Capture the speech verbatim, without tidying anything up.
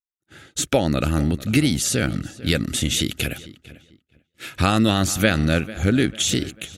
spanade han mot Grisön genom sin kikare. Han och hans vänner höll utkik